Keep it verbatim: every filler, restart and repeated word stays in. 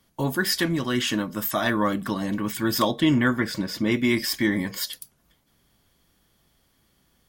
Overstimulation of the thyroid gland with resulting nervousness may be experienced.